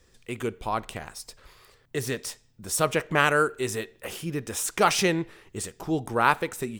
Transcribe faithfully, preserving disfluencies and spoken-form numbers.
a good podcast? Is it the subject matter? Is it a heated discussion? Is it cool graphics that you